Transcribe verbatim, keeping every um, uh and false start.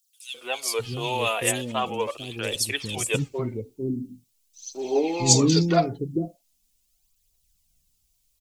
ذنب، بس هو يعني صعب برضه شوية. شريف فود يا اسطى. فل فل. اوه تصدق.